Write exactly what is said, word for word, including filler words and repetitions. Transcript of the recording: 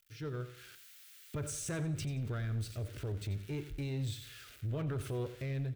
sugar, but seventeen grams of protein. It is wonderful and